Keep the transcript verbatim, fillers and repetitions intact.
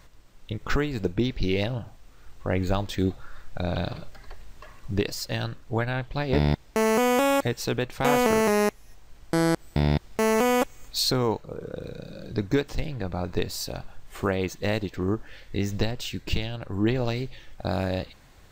increase the B P M, for example, to uh, this, and when I play it, it's a bit faster. So uh, the good thing about this uh, phrase editor is that you can really uh,